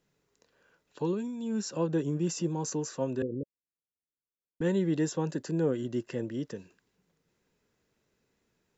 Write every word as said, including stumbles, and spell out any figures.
Following news of the invasive mussels from the many readers wanted to know if they can be eaten.